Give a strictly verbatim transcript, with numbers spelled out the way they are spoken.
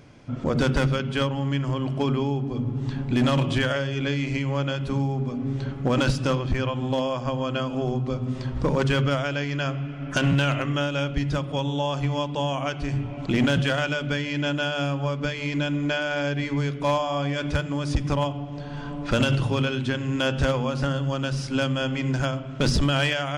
وتتفجر منه القلوب لنرجع إليه ونتوب ونستغفر الله ونؤوب. فوجب علينا أن نعمل بتقوى الله وطاعته لنجعل بيننا وبين النار وقاية وسترا فندخل الجنة ونسلم منها. فاسمع يا